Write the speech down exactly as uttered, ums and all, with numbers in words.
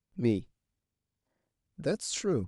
Me. That's true.